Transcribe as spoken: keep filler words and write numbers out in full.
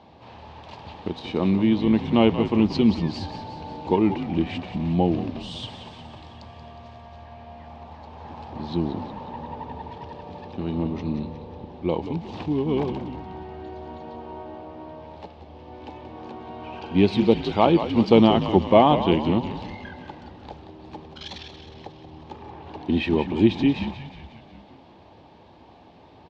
Hört sich an wie so eine Kneipe von den Simpsons. Goldlicht Moos. So. Hier will ich mal ein bisschen laufen. Wie er es übertreibt mit seiner Akrobatik, ne? Bin ich überhaupt richtig?